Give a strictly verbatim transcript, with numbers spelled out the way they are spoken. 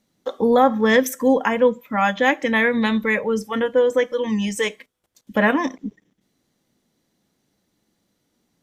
Love Live School Idol project, and I remember it was one of those like little music, but I don't